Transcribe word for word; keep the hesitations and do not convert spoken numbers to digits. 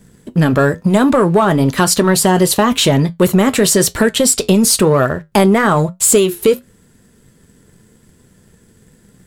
Number number one in customer satisfaction with mattresses purchased in store. And now save fifty